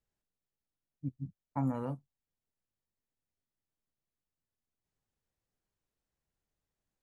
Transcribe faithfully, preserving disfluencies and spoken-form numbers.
Hı hı. Anladım.